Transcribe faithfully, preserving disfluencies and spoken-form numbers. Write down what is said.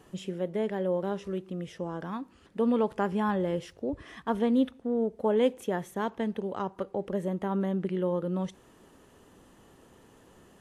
și vedere ale orașului Timișoara, domnul Octavian Leșcu a venit cu colecția sa pentru a o prezenta membrilor noștri.